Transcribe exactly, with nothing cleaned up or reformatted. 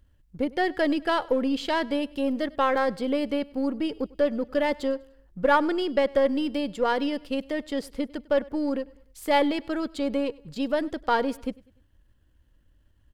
भितरकनिका ओडिशा दे केंद्रपाड़ा जि'ले दे पूरबी उत्तर नुक्करै च, ब्राह्मनी बैतरणी दे ज्वारीय खेतर च स्थित भरपूर, सैले भरोचे दे जीवंत पारिस्थितिकी तंत्र कन्नै घिरे दा इक द्वीप ऐ।